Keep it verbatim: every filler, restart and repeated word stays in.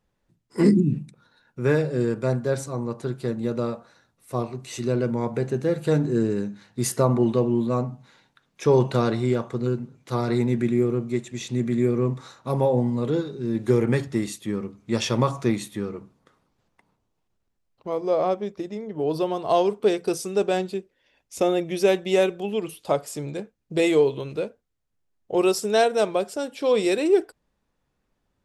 Ve e, ben ders anlatırken ya da farklı kişilerle muhabbet ederken e, İstanbul'da bulunan çoğu tarihi yapının tarihini biliyorum, geçmişini biliyorum ama onları e, görmek de istiyorum, yaşamak da istiyorum. Vallahi abi dediğim gibi o zaman Avrupa yakasında bence sana güzel bir yer buluruz Taksim'de, Beyoğlu'nda. Orası nereden baksan çoğu yere yakın.